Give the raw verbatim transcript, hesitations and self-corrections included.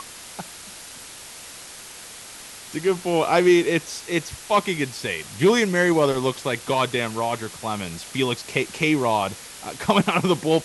It's a good point. I mean, it's it's fucking insane. Julian Merryweather looks like goddamn Roger Clemens, Felix K. K-Rod uh, coming out of the bullpen.